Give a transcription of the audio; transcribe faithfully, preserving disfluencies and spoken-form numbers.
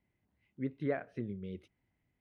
วิทยศิริเมธี